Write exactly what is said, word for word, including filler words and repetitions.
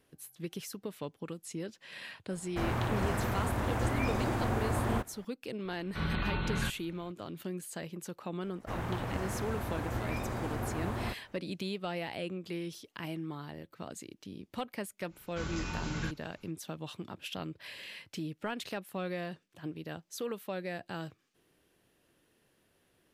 jetzt wirklich super vorproduziert, dass ich mich jetzt fast ein bisschen überwinden müssen, zurück in mein altes Schema unter Anführungszeichen zu kommen und auch noch eine Solo-Folge für euch zu produzieren. Weil die Idee war ja eigentlich einmal quasi die Podcast-Club-Folgen, dann wieder im Zwei-Wochen-Abstand die Brunch-Club-Folge, dann wieder Solo-Folge, äh,